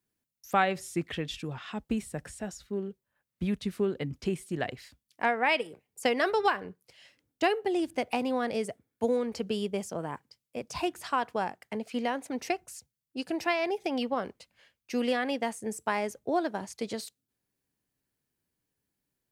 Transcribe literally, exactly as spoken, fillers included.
Five secrets to a happy, successful, beautiful, and tasty life. Alrighty. So number one, don't believe that anyone is born to be this or that. It takes hard work. And if you learn some tricks, you can try anything you want. Giuliani thus inspires all of us to just